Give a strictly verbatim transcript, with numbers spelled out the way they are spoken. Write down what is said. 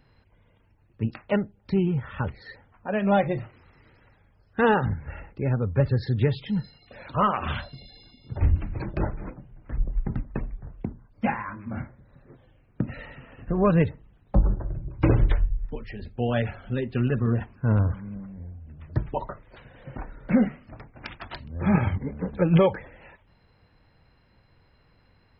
The empty house. I don't like it. Ah, do you have a better suggestion? Ah. Damn. Who was it? Butcher's boy, late delivery. Ah. Look. Look.